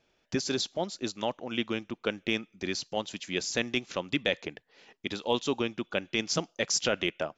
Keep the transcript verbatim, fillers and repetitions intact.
This response is not only going to contain the response which we are sending from the backend, it is also going to contain some extra data.